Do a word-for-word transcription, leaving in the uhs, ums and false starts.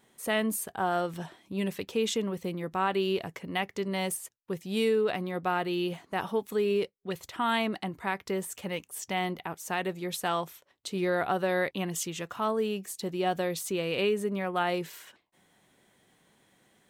sense of unification within your body, a connectedness with you and your body that hopefully with time and practice can extend outside of yourself to your other anesthesia colleagues, to the other C A As in your life.